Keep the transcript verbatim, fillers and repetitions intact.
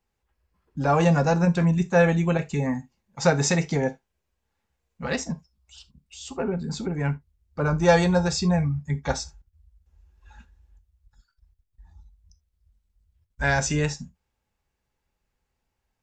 La voy a anotar dentro de mi lista de películas que, o sea, de series que ver. ¿Me parece? Súper bien, súper bien. Para un día viernes de cine en, en casa. Así es.